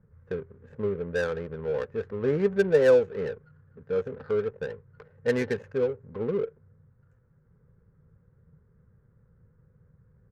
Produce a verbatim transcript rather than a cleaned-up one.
to smooth them down even more. Just leave the nails in. It doesn't hurt a thing. And you can still glue it.